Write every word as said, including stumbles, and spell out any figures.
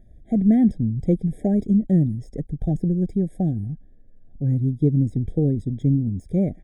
Had Manton taken fright in earnest at the possibility of fire, or had he given his employees a genuine scare?